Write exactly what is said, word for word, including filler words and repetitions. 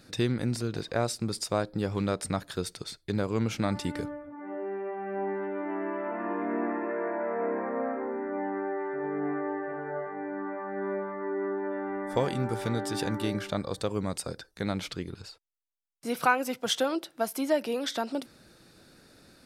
Themeninsel des ersten bis zweiten Jahrhunderts nach Christus in der römischen Antike. Vor ihnen befindet sich ein Gegenstand aus der Römerzeit, genannt Strigeles. Sie fragen sich bestimmt, was dieser Gegenstand mit